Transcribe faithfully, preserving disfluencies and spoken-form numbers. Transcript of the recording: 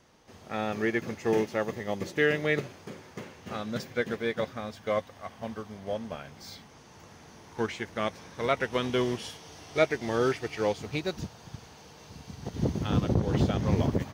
and radio controls everything on the steering wheel. And this particular vehicle has got one hundred and one miles. Of course, you've got electric windows, electric mirrors which are also heated, and of course central locking.